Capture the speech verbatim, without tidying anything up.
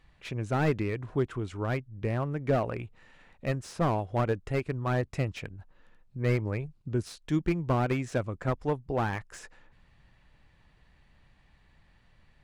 as I did, which was right down the gully, and saw what had taken my attention, namely, the stooping bodies of a couple of blacks